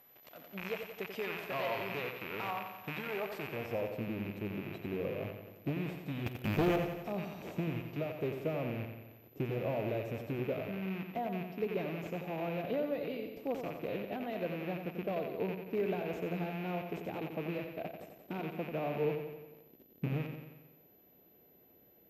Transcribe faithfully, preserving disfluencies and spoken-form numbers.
Jättekul för ja, dig. Ja, det är kul. Ja. Men du har ju också en sak som du inte trodde du skulle göra. Du måste ju båt cykla dig fram till en avlägsen stuga. Mm, äntligen så har jag, jag har två saker. En är det du berättat idag och det är att lära sig det här nautiska alfabetet. Alfa Bravo. Mm.